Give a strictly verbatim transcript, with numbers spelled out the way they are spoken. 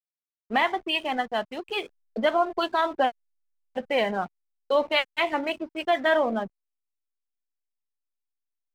मैं बस ये कहना चाहती हूँ कि जब हम कोई काम करते हैं ना, तो क्या है, हमें किसी का डर होना